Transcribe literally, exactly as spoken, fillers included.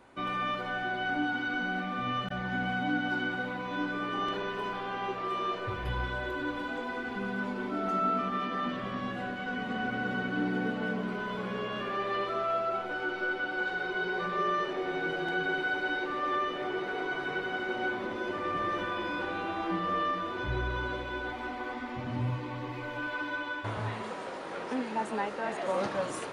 Last night was gorgeous.